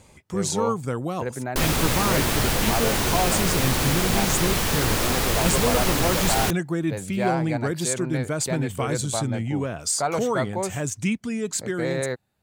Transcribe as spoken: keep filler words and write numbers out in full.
preserve their wealth, and provide for the people, causes, and communities they care about. As one of the largest integrated fee-only registered investment advisors in the U S, Corient has deeply experienced